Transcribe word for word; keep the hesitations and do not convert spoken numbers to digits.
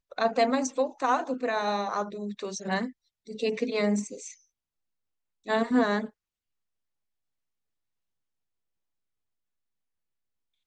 até mais voltado para adultos, né? Do que crianças. Aham.